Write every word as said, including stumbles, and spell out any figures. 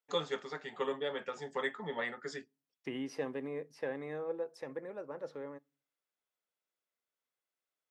conciertos aquí en Colombia de metal sinfónico? Me imagino que sí. Sí, se han venido, se ha venido, la- se han venido las bandas, obviamente.